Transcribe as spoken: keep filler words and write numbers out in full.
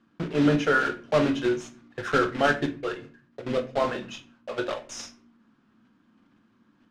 immature plumages differ markedly from the plumage of adults.